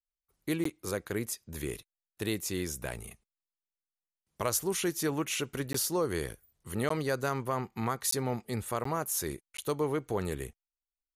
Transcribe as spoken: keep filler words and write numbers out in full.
или закрыть дверь. Третье издание. Прослушайте лучше предисловие. В нем я дам вам максимум информации, чтобы вы поняли.